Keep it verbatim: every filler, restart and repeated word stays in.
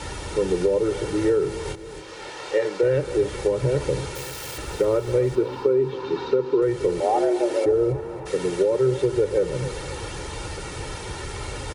from the waters of the earth. And that is what happened. God made the space to separate the waters of the earth from the waters of the heavens.